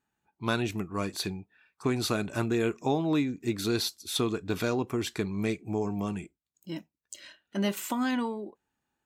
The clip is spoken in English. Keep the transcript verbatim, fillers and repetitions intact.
management rights in Queensland, and they only exist so that developers can make more money. Yeah. And their final